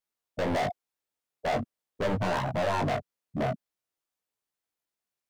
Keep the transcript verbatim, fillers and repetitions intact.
เป็นแบบแบบลงตลาดเพราะว่าแบบแบบ